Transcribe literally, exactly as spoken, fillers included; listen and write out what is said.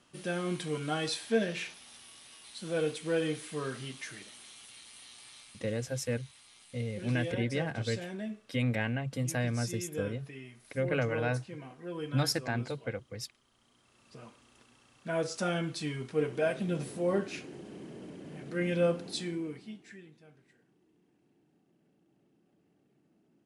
it down to a nice finish so that it's ready for heat treating. Me interesa hacer eh, una trivia a ver quién gana, quién sabe más de historia. Creo que la verdad no sé tanto, pero pues. So, now it's time to put it back into the forge and bring it up to heat treating temperature.